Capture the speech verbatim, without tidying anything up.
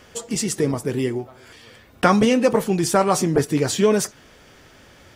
y sistemas de riego. También de profundizar las investigaciones